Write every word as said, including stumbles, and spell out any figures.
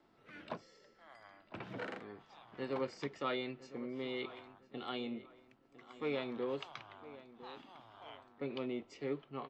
There's over six iron to make an iron, three iron doors. I think we'll need two, not